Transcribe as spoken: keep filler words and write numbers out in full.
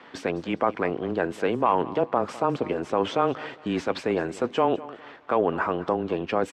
成二百零五人死亡，一百三十人受傷，二十四人失蹤。救援行動仍在